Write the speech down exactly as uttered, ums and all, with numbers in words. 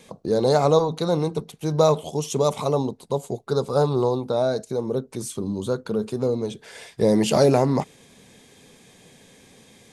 يعني هي حلاوه كده ان انت بتبتدي بقى تخش بقى في حاله من التدفق كده، فاهم؟ لو انت قاعد كده مركز في المذاكره كده، مش يعني مش عايل هم